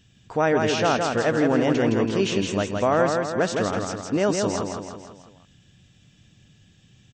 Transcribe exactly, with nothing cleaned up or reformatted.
Acquire the shots for everyone entering locations like bars, restaurants, nail salons.